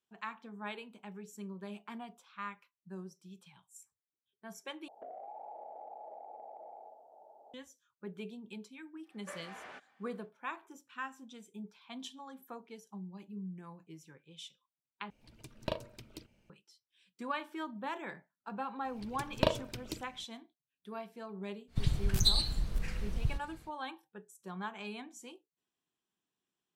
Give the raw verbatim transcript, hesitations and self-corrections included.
active writing to every single day and attack those details. Now spend the with digging into your weaknesses, where the practice passages intentionally focus on what you know is your issue. And wait, do I feel better about my one issue per section? Do I feel ready to see results? We take another full length, but still not A M C.